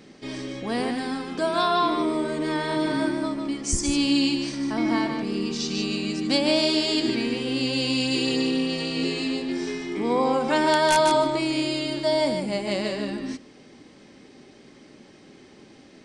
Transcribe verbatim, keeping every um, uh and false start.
When I'm gone, I hope you see how happy she's made me. For I'll be there